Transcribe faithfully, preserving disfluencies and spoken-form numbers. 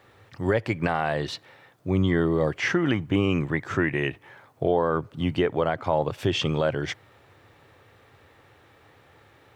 recognize when you are truly being recruited or you get what I call the phishing letters.